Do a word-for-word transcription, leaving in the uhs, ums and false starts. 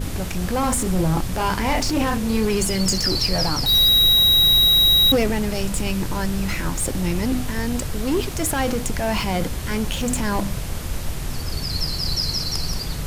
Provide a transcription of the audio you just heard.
blocking glasses a lot, but I actually have a new reason to talk to you about that. We're renovating our new house at the moment, and we have decided to go ahead and kit out